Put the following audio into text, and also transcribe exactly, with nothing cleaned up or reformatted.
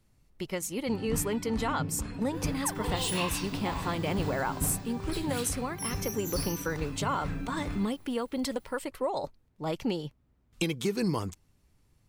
Because you didn't use LinkedIn Jobs. LinkedIn has professionals you can't find anywhere else, including those who aren't actively looking for a new job, but might be open to the perfect role, like me. In a given month,